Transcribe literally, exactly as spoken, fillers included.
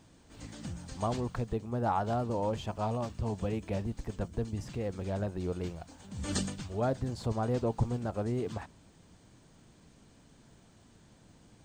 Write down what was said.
maamulka degmada Cadaado oo shaqaalo tababaray gaadiidka dabdamiska ee magaalada Yolinga muwaadin Soomaaliyeed oo ku mid noqday